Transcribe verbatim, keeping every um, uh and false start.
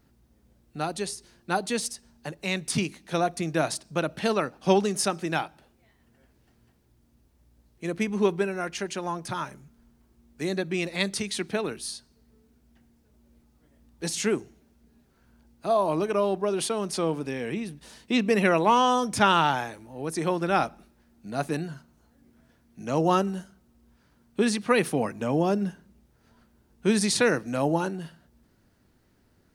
Not just, not just an antique collecting dust, but a pillar holding something up. You know, people who have been in our church a long time, they end up being antiques or pillars. It's true. Oh, look at old brother so-and-so over there. He's, he's been here a long time. Well, what's he holding up? Nothing. No one. Who does he pray for? No one. Who does he serve? No one.